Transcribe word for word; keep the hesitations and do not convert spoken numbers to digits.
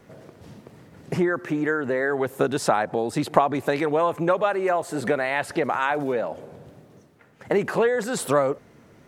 Here, Peter there with the disciples, he's probably thinking, well, if nobody else is going to ask him, I will. And he clears his throat